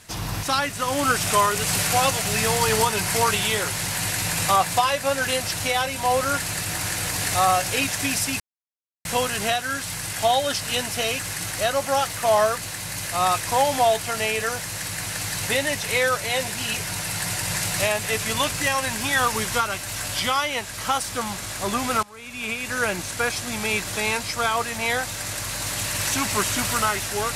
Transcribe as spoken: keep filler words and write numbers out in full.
Besides the owner's car, this is probably only one in forty years. Uh, five hundred inch Caddy motor, uh, H P C coated headers, polished intake, Edelbrock carb, uh, chrome alternator, vintage air and heat. And if you look down in here, we've got a giant custom aluminum radiator and specially made fan shroud in here. Super, super nice work.